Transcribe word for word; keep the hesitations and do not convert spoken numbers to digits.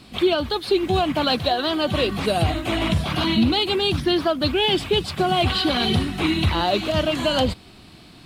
Aquí al top cinquanta, la cadena tretze. Megamix des del The Greatest Hits Collection, a càrrec de les